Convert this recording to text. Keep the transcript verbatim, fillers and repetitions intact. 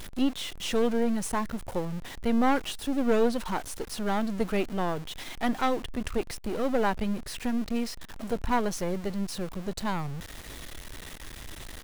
Each shouldering a sack of corn, they marched through the rows of huts that surrounded the great lodge, and out betwixt the overlapping extremities of the palisade that encircled the town.